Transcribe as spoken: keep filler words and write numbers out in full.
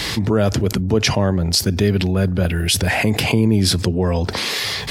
breath with the Butch Harmons, the David Ledbetters, the Hank Haneys of the world.